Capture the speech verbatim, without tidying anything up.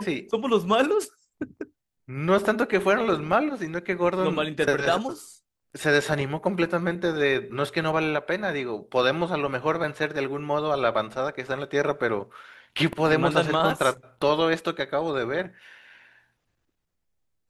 sí. ¿Somos los malos? No es tanto que fueron los malos, sino que Gordon... ¿Lo malinterpretamos? Se, se desanimó completamente de... No es que no vale la pena, digo, podemos a lo mejor vencer de algún modo a la avanzada que está en la Tierra, pero ¿qué podemos hacer más contra todo esto que acabo de ver?